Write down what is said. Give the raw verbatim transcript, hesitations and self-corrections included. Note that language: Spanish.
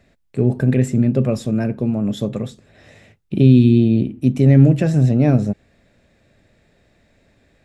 que buscan crecimiento personal como nosotros. Y, y tiene muchas enseñanzas.